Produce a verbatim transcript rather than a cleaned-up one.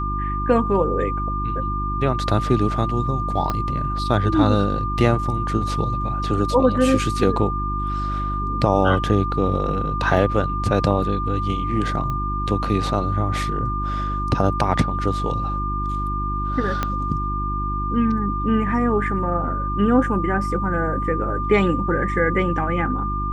更合我的胃口。嗯，量子弹飞流传度更广一点，算是它的巅峰之作了吧？就是从叙事结构到这个台本，再到这个隐喻上，都可以算得上是它的大成之作了。是的。嗯，你还有什么？你有什么比较喜欢的这个电影或者是电影导演吗？